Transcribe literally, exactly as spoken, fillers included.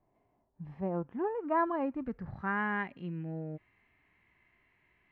ועוד לא לגמרי הייתי בטוחה אם הוא